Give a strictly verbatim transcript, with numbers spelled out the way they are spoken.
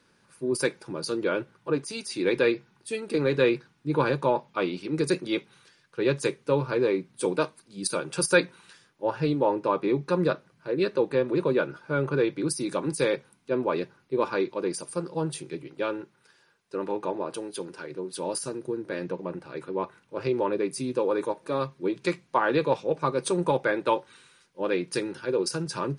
膚色同埋信仰，我哋支持你哋，尊敬你哋。呢個係一個危險嘅職業，佢哋一直都喺度做得異常出色。我希望代表今日喺呢一度嘅每一個人向佢哋表示感謝，因為呢個係我哋十分安全嘅原因。特朗普講話中仲提到咗新冠病毒嘅問題，佢話：我希望你哋知道，我哋國家會擊敗呢一個可怕嘅中國病毒。我哋正喺度生產